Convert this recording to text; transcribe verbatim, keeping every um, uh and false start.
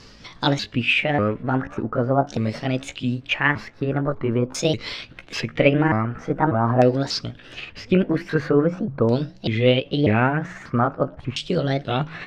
ale spíš vám chci ukazovat ty mechanické části nebo ty věci, se kterými si tam nahraju vlastně. S tím úzce souvisí to, že i já snad od příštího léta